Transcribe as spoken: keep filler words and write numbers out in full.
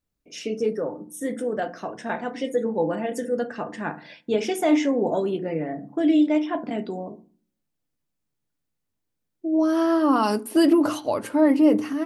吃这种自助的烤串儿，它不是自助火锅，它是自助的烤串儿，也是三十五欧一个人，汇率应该差不太多。哇，自助烤串儿这也太